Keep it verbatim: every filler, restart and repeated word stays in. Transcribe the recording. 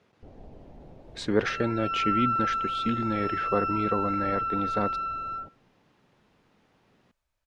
Совершенно очевидно, что сильная реформированная Организация